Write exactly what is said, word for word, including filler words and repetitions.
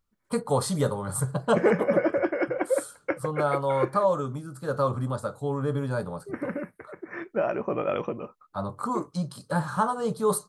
結構シビアと思います。そんな、あの、タオル、水つけたタオル振りましたら凍るレベルじゃないと思いますけど。なるほど、なるほど。あの、空、息、鼻で息を吸っ